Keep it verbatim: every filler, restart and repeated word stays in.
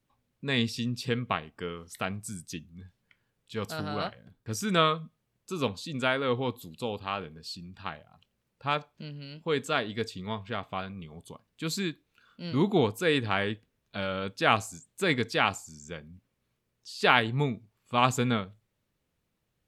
内心千百个三字经就出来了。Uh-huh. 可是呢，这种幸灾乐祸诅咒他人的心态啊，它会在一个情况下发生扭转，就是如果这一台呃驾驶这个驾驶人下一幕发生了